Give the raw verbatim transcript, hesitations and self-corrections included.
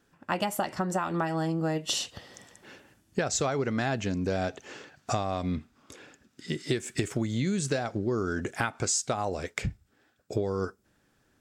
I guess that comes out in my language. Yeah, so I would imagine that um, if if we use that word apostolic or